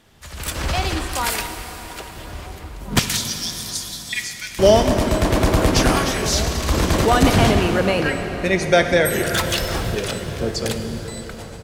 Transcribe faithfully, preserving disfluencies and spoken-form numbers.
Enemy spotted. Long. Charges. One enemy remaining. Phoenix back there. Yeah, that's it.